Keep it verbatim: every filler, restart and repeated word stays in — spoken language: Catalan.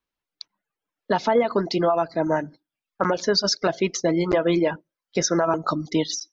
La falla continuava cremant, amb els seus esclafits de llenya vella que sonaven com tirs.